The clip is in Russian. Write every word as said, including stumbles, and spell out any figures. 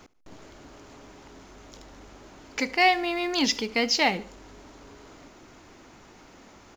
какая мимимишки качай